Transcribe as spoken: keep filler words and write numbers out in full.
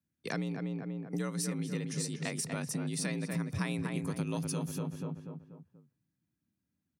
I mean, I mean, I mean, you're obviously a media literacy expert, and you say in the campaign that you've got a lot of